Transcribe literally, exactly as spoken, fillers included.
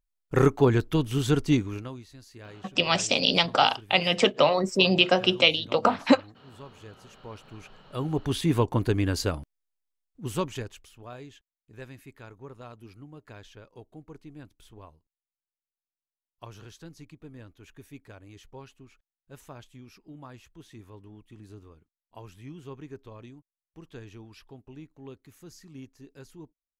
recolha todos os artigos não essenciais 言ってましたね。なんか、あの、ちょっと温泉出かけたりとか。os objetos expostos a uma possível contaminação. Os objetos pessoais devem ficar guardados numa caixa ou compartimento pessoal. Aos restantes equipamentos que ficarem expostos, afaste-os o mais possível do utilizador. Aos de uso obrigatório, proteja-os com película que facilite a sua